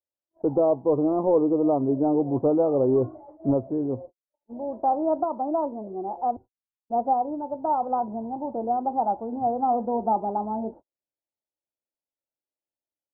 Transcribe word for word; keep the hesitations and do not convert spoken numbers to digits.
ਸਿੱਧਾ ਪੁੱਠੀਆਂ ਹੋਰ ਵੀ ਕਿਤੇ ਲਾਉਂਦੀ ਜਾਂ ਕੋਈ ਬੂਟਾ ਲਿਆ ਕਰਾਈਏ ਨਰਸਰੀ ਚੋਂ। ਬੂਟਾ ਵੀ ਦਾਬਾਂ ਹੀ ਲੱਗ ਜਾਂਦੀਆਂ ਨੇ। ਮੈਂ ਕਹਿ ਰਹੀ ਮੈਂ ਕਿਹਾ ਦਾਬ ਲੱਗ ਜਾਂਦੀਆਂ ਬੂਟੇ ਲਿਆ ਬਖੈਰਾ ਕੋਈ ਨਹੀਂ ਇਹਦੇ ਨਾਲ ਦੋ ਦਾਬਾਂ ਲਾਵਾਂਗੇ।